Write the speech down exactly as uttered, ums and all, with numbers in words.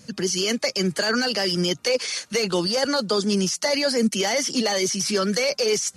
el presidente entraron al gabinete del gobierno, dos ministerios, entidades y la decisión de este